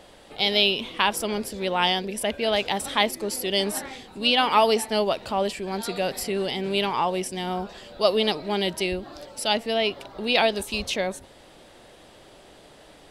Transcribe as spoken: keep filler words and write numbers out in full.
and they have someone to rely on, because I feel like as high school students, we don't always know what college we want to go to, and we don't always know what we want to do. So I feel like we are the future of